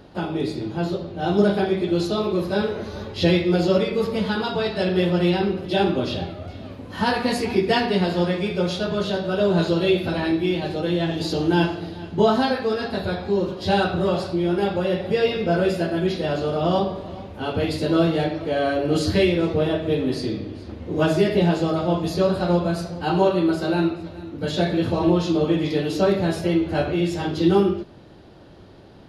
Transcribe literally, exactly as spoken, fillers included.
تمیزیم. مرکمی که دوستان گفتن شهید مزاری گفت که همه باید در محور هم جمع باشد. هر کسی که درد هزارگی داشته باشد ولو هزاره فرهنگی، هزاره اهل سنت، با هر گونه تفکر چپ راست میانه باید بیاییم برای سرنوشت هزاره ها به اصطلاح یک نسخه ای را باید بنویسیم. وضعیت هزاره ها بسیار خراب است. اعمال مثلا به شکل خاموش مورد جنوساید هستیم، تبعیض همچنان